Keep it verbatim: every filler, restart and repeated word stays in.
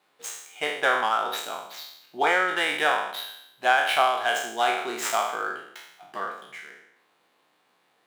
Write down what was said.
hit their milestones. Where they don't, that child has likely suffered a birth injury.